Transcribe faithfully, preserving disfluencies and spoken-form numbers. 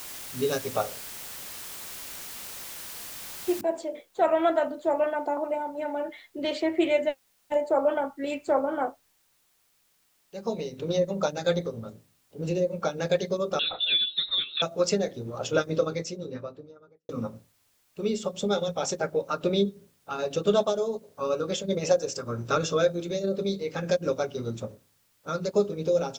বিলাতি পাতা। ঠিক আছে, চলো না দাদু, চলো না, তাহলে আমি আমার দেশে ফিরে যাই, চলো না প্লিজ, চলো না। দেখো মেয়ে, তুমি এরকম কান্নাকাটি করো না। তুমি যদি এরকম কান্নাকাটি করো তা তা অচেনা কি হলো? আসলে আমি তোমাকে চিনি না বা তুমি আমাকে চিনো না। তুমি সবসময় আমার পাশে থাকো, আর তুমি আহ, যতটা পারো আহ, লোকের সঙ্গে মেশার চেষ্টা করো, তাহলে সবাই বুঝবে যে তুমি এখানকার লোকাল কেউ একজন। কারণ দেখো, তুমি তো রাজ